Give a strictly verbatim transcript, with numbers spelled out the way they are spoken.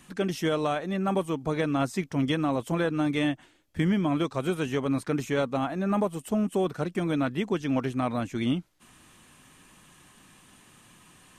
컨디션라 ini number two phage nasik thongge na la chongle nange phimi manglo khajo ja jobanas condition da ini number two chongcho khar kyong na di coaching motivation na shugi